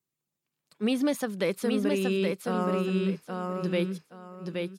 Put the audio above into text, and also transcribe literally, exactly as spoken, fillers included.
My sme sa v decembri, my sme sa v decembri uh, uh, dve, dve,